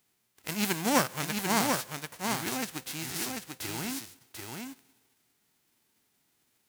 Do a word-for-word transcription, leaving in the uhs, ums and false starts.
And even more on the even cross. More on the cross. You realize what Jesus was doing? Doing?